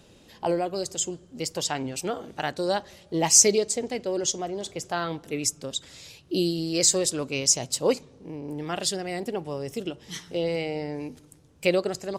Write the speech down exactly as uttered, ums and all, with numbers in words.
a lo largo de estos, de estos años, ¿no? Para toda la serie ochenta y todos los submarinos que están previstos. Y eso es lo que se ha hecho hoy. Más resumidamente no puedo decirlo. Eh, creo que nos tenemos